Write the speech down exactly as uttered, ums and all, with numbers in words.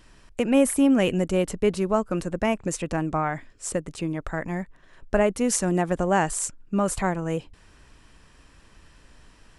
"It may seem late in the day to bid you welcome to the bank, Mister Dunbar," said the junior partner, "but I do so nevertheless, most heartily."